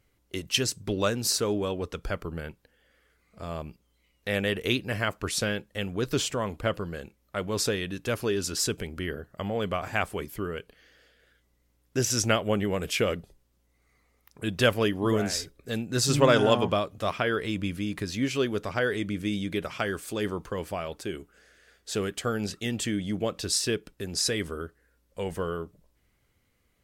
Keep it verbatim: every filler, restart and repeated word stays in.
it just blends so well with the peppermint. Um, and at eight and a half percent and with a strong peppermint, I will say it definitely is a sipping beer. I'm only about halfway through it. This is not one you want to chug. It definitely ruins. Right. And this is what no. I love about the higher A B V, because usually with the higher A B V, you get a higher flavor profile too. So it turns into you want to sip and savor over